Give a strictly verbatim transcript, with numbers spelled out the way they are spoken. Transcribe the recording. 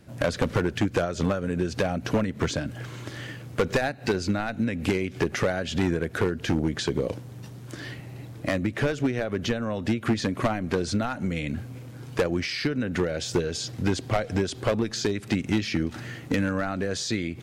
As compared to two thousand eleven, it is down twenty percent. But that does not negate the tragedy that occurred two weeks ago. And because we have a general decrease in crime does not mean that we shouldn't address this, this, this public safety issue in and around S C